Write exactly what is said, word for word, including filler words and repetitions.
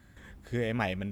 คือไอ้ใหม่มัน